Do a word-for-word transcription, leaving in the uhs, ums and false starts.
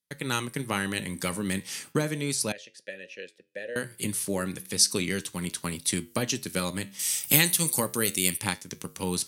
economic environment and government revenue slash expenditures to better inform the fiscal year twenty twenty-two budget development and to incorporate the impact of the proposed